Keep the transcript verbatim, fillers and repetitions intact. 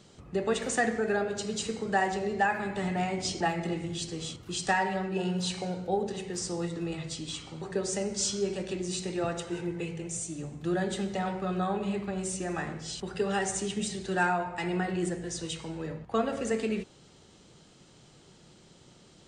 Depois que eu saí do programa, eu tive dificuldade em lidar com a internet, dar entrevistas, estar em ambientes com outras pessoas do meio artístico, porque eu sentia que aqueles estereótipos me pertenciam. Durante um tempo, eu não me reconhecia mais, porque o racismo estrutural animaliza pessoas como eu. Quando eu fiz aquele